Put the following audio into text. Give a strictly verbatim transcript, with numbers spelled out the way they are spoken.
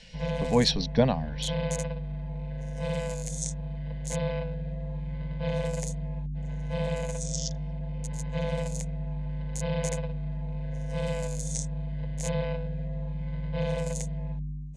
The voice was Gunnar's.